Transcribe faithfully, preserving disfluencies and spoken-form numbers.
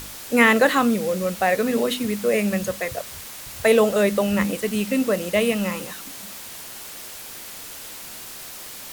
งานก็ทำอยู่วน ๆ ไป แล้วก็ไม่รู้ว่าชีวิตตัวเองมันจะไปแบบ ไปลงเอยตรงไหน จะดีขึ้นกว่านี้ได้ยังไงอะค่ะ